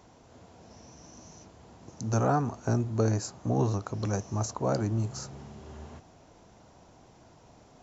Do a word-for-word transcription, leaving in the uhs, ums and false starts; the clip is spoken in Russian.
драм энд бэйс музыка блядь москва ремикс